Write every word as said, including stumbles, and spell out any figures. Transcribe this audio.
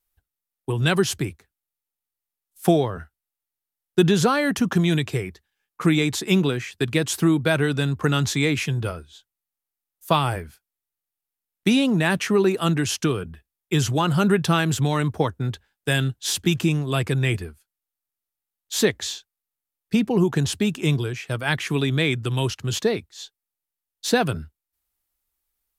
will never speak. four. The desire to communicate creates English that gets through better than pronunciation does. five. Being naturally understood is one hundred times more important than speaking like a native. six. People who can speak English have actually made the most mistakes. seven.